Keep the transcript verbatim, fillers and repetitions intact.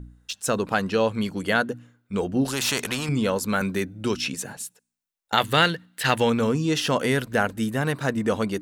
صد و پنجاه میگوید نبوغ شعری نیازمند دو چیز است. اول، توانایی شاعر در دیدن پدیده‌های